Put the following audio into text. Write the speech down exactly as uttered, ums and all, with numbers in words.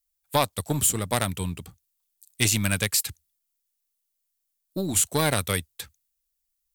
Vaata, kumb sulle parem tundub. Esimene tekst. Uus koeratoit.